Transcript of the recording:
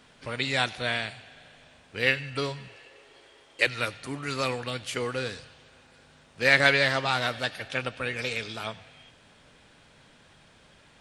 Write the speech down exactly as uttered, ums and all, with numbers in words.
பணியாற்ற வேண்டும் என்ற தூண்டுதல் உணர்ச்சியோடு வேக வேகமாக அந்த கட்டடப் பணிகளை எல்லாம்